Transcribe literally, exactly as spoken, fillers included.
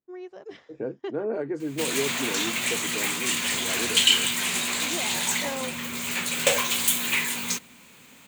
reason. Okay. No, no, I guess it's not your, you know, you just got the damn lease, so why would it, you know? Yeah, so